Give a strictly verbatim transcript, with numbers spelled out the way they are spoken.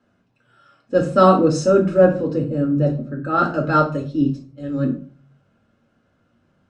The thought was so dreadful to him that he forgot about the heat and went